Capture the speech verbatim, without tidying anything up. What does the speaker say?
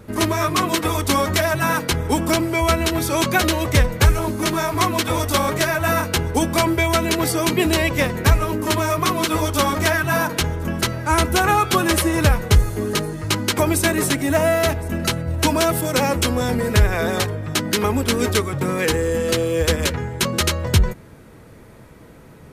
Kuma mamudu tokela ukombe wale musokanuke dalon kuma mamudu tokela ukombe wale musobineke dalon kuma mamudu tokela antara polisila komisari sigile kuma fora tuma mina mamudu jogoto eh